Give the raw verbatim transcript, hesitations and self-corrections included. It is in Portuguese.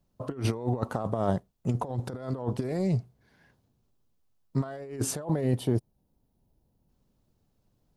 próprio jogo acaba encontrando alguém, mas realmente